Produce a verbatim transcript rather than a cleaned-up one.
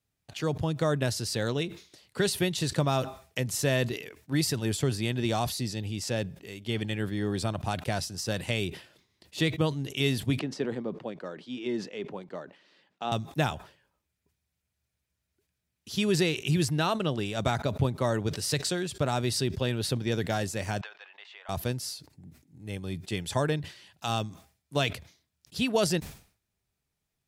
natural point guard necessarily. Chris Finch has come out and said recently, it was towards the end of the offseason, he said, he gave an interview or he was on a podcast and said, hey, Shake Milton is, we consider him a point guard. He is a point guard. Um, now, he was a he was nominally a backup point guard with the Sixers, but obviously playing with some of the other guys they had there that initiate offense, namely James Harden. Um, like, he wasn't